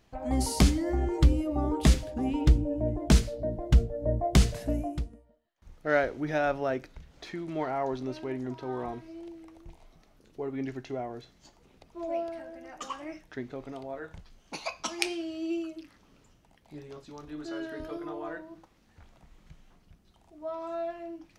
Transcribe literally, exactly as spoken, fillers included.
Alright, we have like two more hours in this waiting room till we're on. What are we gonna do for two hours? Drink coconut water. Drink coconut water? Anything else you want to do besides drink coconut water? One.